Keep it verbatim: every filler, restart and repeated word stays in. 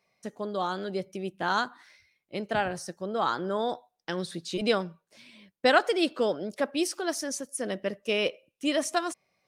Secondo anno di attività, entrare al secondo anno è un suicidio. Però ti dico, mhmm, capisco la sensazione perché ti restava